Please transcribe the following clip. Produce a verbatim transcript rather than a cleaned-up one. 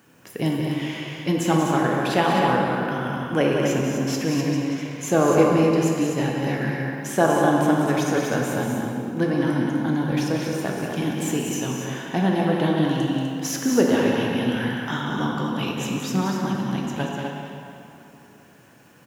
in in some of our shallower uh, lakes and, and streams. So it may just be that they're settled on some other surface and living on another surface that we can't see. So I haven't ever done any scuba diving in our uh, local lakes and snorkeling and things, but